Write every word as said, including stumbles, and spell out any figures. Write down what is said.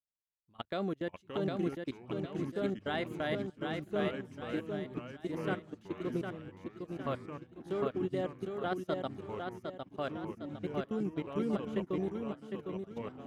Maka म्हज्या chicken म्हज्या chicken chicken dry fry dry fry dry fry दिसाक chicken chicken चड उरल्यार त्रास जाता त्रास जाता हय तितून मिठूय मातशें कमी मातशें कमी